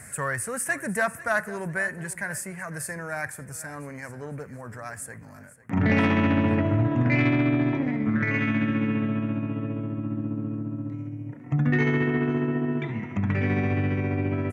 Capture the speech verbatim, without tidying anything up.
Tori, so let's take the depth back a little bit and just kind of see how this interacts with the sound when you have a little bit more dry signal in it.